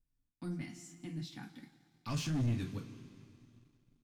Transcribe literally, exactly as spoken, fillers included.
or miss in this chapter? I'll share with you that what